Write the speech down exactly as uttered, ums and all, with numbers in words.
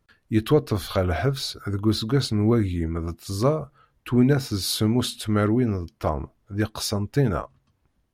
Yettwaṭṭef ɣer lḥebs deg useggas n wagim d tẓa twinas d semmus tmerwin d tam deg Qsenṭina.